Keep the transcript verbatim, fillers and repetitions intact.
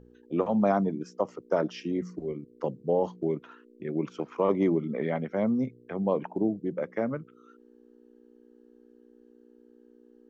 اللي هم يعني الاستاف بتاع الشيف والطباخ والسفراجي وال... يعني فاهمني، هم الكرو بيبقى كامل.